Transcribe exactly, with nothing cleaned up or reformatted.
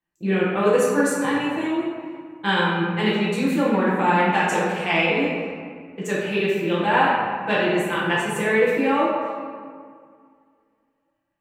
You don't owe this person anything. Um, and if you do feel mortified, that's okay. It's okay to feel that, but it is not necessary to feel.